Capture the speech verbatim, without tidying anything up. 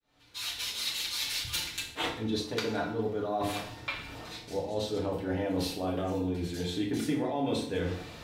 And just taking that little bit off will also help your handle slide on a little easier. So you can see we're almost there.